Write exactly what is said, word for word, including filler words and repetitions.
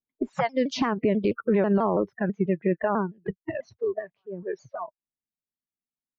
Descendant champion Dick Reynolds considered Regan the best bull that he ever saw.